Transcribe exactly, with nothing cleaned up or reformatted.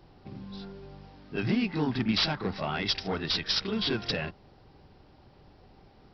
The vehicle to be sacrificed for this exclusive test